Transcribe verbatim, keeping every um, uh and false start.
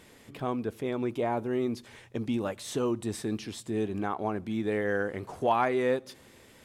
come to family gatherings and be like so disinterested and not want to be there and quiet.